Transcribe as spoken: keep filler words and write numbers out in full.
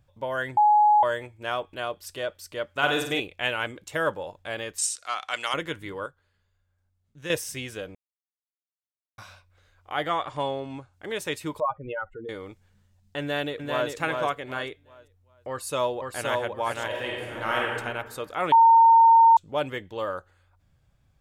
boring, boring. Nope, nope, skip, skip. That is me, and I'm terrible, and it's uh, I'm not a good viewer. This season, I got home, I'm going to say two o'clock in the afternoon, and then it and was then it ten was, o'clock at was, night was, was, or so, or and so, I had watched, I think, nine or ten episodes. I don't even one big blur.